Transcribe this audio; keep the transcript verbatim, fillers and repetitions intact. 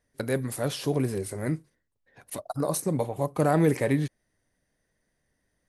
اداب ما فيهاش شغل زي زمان. فانا اصلا بفكر اعمل كارير